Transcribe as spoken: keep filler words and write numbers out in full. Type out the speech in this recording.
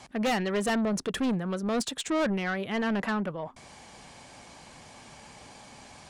Again, the resemblance between them was most extraordinary and unaccountable.